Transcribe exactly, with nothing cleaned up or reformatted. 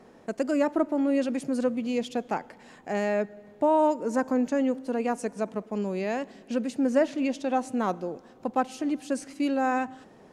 Dlatego ja proponuję, żebyśmy zrobili jeszcze tak. Po zakończeniu, które Jacek zaproponuje, żebyśmy zeszli jeszcze raz na dół, popatrzyli przez chwilę